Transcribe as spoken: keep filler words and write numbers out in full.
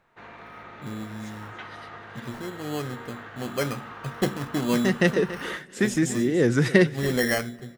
Y, y pues es muy bonito, muy bueno, muy bonito, Sí, es sí, muy, sí, es es muy elegante.